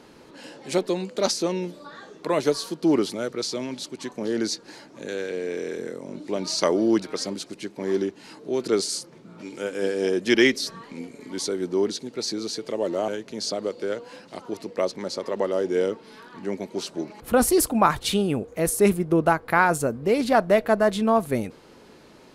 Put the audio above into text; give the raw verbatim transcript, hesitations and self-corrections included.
Já estamos traçando projetos futuros, né? Precisamos discutir com eles é, um plano de saúde, precisamos discutir com ele outros é, direitos dos servidores que precisa ser trabalhado e quem sabe até a curto prazo começar a trabalhar a ideia de um concurso público. Francisco Martinho é servidor da casa desde a década de noventa.